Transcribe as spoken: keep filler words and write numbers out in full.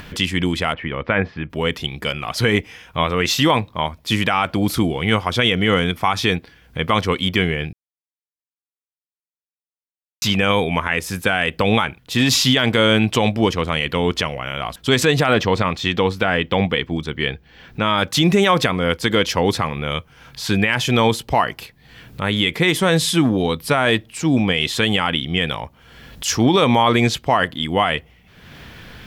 继续录下去哦，暂时不会停更啦，所以啊，所以希望哦继续大家督促我，因为好像也没有人发现，哎，棒球伊甸园集呢，我们还是在东岸，其实西岸跟中部的球场也都讲完了啦，所以剩下的球场其实都是在东北部这边。那今天要讲的这个球场呢，是 Nationals Park， 那也可以算是我在驻美生涯里面哦，除了 Marlins Park 以外，